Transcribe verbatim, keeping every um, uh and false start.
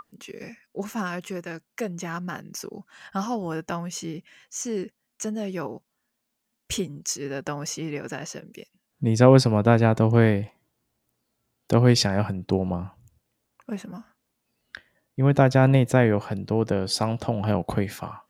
觉，我反而觉得更加满足。然后我的东西是真的有品质的东西留在身边。你知道为什么大家都会都会想要很多吗？为什么？因为大家内在有很多的伤痛还有匮乏，